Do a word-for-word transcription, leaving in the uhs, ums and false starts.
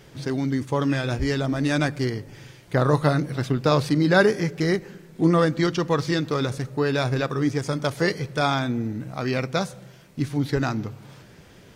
Segundo informe a las diez de la mañana que, que arrojan resultados similares, es que un noventa y ocho por ciento de las escuelas de la provincia de Santa Fe están abiertas y funcionando.